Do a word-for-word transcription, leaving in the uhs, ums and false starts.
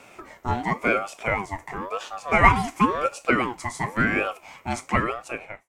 Under those terms and conditions, now anything that's thrown to survive is guaranteed.